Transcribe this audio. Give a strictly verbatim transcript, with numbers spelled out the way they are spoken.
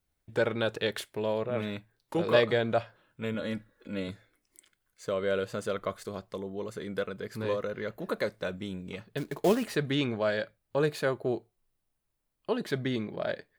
Internet Explorer, niin. Kuka... legenda. Niin, no, in... niin. Se on vielä jossain siellä kaksituhattaluvulla se Internet Explorer. Niin. Ja kuka käyttää Bingiä? En, oliko se Bing vai... Oliko se joku... Oliko se Bing vai...